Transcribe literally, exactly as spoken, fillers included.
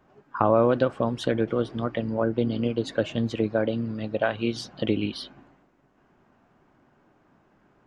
However, the firm said it was not involved in any discussions regarding Megrahi's release.